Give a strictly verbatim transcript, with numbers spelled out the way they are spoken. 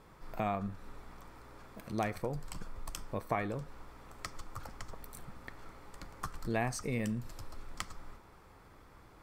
um, LIFO or FILO. Last in